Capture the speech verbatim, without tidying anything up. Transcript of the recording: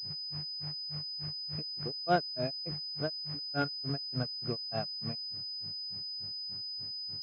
What the heck? That information that's good at me.